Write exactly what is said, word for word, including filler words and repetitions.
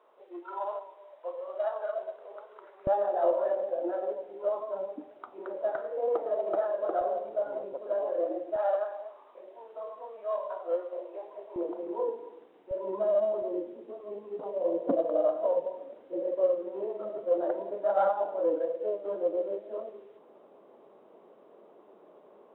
por el respeto de derechos